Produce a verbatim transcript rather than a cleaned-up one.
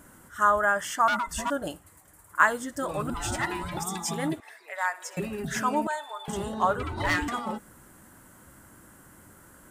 হাওড়া সদনে আয়োজিত অনুষ্ঠানে উপস্থিত ছিলেন রাজ্যের সমবায় মন্ত্রী অরূপ রায় সহ